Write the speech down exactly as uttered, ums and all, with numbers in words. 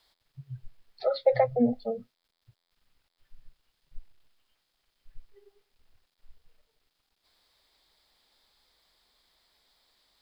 Vamos ficar com aqui.